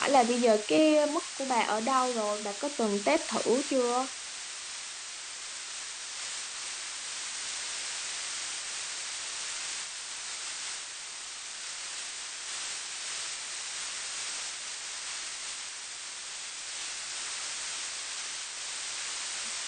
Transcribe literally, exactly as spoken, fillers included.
hỏi là bây giờ cái mức của bà ở đâu rồi, bà có từng test thử chưa?